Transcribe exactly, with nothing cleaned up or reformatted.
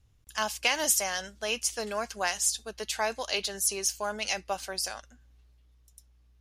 Afghanistan lay to the northwest, with the tribal agencies forming a buffer zone.